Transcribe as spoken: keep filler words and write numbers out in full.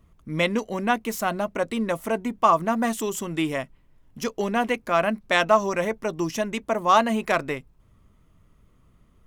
ਮੈਨੂੰ ਉਨ੍ਹਾਂ ਕਿਸਾਨਾਂ ਪ੍ਰਤੀ ਨਫ਼ਰਤ ਦੀ ਭਾਵਨਾ ਮਹਿਸੂਸ ਹੁੰਦੀ ਹੈ ਜੋ ਉਨ੍ਹਾਂ ਦੇ ਕਾਰਨ ਪੈਦਾ ਹੋ ਰਹੇ ਪ੍ਰਦੂਸ਼ਣ ਦੀ ਪਰਵਾਹ ਨਹੀਂ ਕਰਦੇ।